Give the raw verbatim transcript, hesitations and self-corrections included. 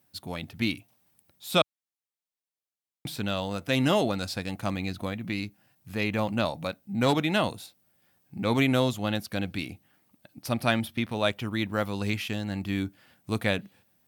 is going to be. So, to know that they know when the second coming is going to be, they don't know. But nobody knows. Nobody knows when it's going to be. Sometimes people like to read Revelation and do look at